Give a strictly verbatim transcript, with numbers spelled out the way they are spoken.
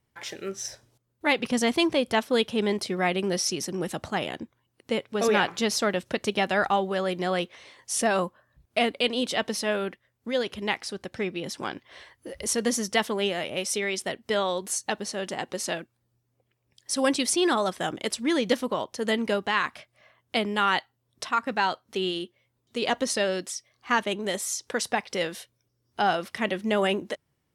actions. Right, because I think they definitely came into writing this season with a plan. That was oh, not yeah. just sort of put together all willy-nilly. So, and, and each episode really connects with the previous one. So this is definitely a, a series that builds episode to episode. So once you've seen all of them, it's really difficult to then go back and not talk about the the episodes having this perspective of kind of knowing that